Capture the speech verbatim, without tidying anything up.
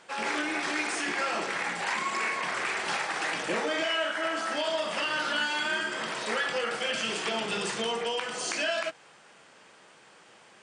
Three weeks ago. And we got our first qualifying line. Sprinkler officials going to the scoreboard. Seven.